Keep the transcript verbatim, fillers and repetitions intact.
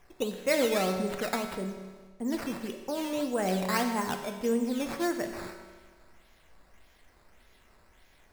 Think very well of Mister Elton, and this is the only way I have of doing him a service.